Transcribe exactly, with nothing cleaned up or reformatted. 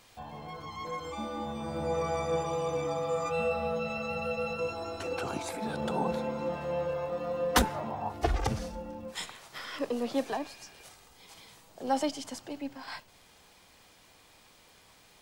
Du riechst wie der Tod. Wenn du hier bleibst, dann lasse ich dich das Baby behalten.